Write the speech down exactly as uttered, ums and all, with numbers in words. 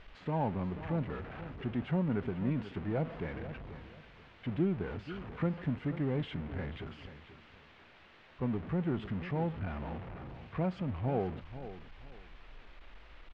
installed on the printer to determine if it needs to be updated. To do this, print configuration pages. From the printer's control panel, press and hold